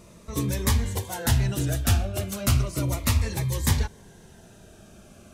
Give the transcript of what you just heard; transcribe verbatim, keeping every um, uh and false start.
Los melones, ojalá que no se acaben nuestros aguacates, la cosecha.